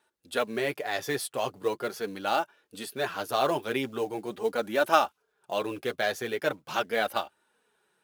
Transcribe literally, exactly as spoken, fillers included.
جب میں ایک ایسے اسٹاک بروکر سے ملا جس نے ہزاروں غریب لوگوں کو دھوکہ دیا تھا اور ان کے پیسے لے کر بھاگ گیا تھا۔